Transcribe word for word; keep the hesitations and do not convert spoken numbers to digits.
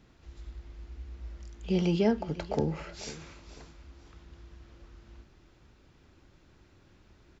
илья гудков